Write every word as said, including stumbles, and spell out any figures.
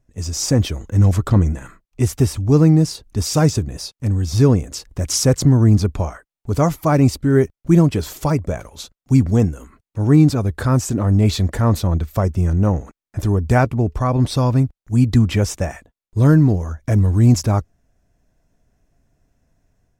is essential in overcoming them. It's this willingness, decisiveness, and resilience that sets Marines apart. With our fighting spirit, we don't just fight battles, we win them. Marines are the constant our nation counts on to fight the unknown. And through adaptable problem solving, we do just that. Learn more at marines dot com.